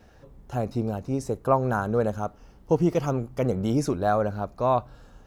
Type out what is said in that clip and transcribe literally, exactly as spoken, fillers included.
แทนทีมงานที่เซตกล้องนานด้วยนะครับพวกพี่ก็ทำกันอย่างดีที่สุดแล้วนะครับก็